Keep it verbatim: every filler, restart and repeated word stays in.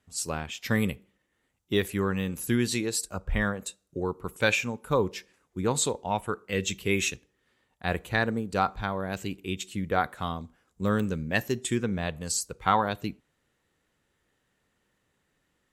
slash training. If you're an enthusiast, a parent, or a professional coach, we also offer education. At academy dot power athlete h q dot com, learn the method to the madness, the Power Athlete